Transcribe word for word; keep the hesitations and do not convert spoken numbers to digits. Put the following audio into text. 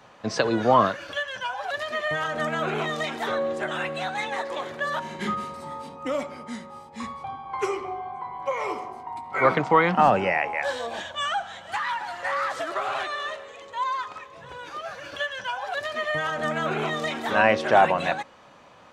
and so we want. Working for you? Oh, yeah, yeah. Nice job on that.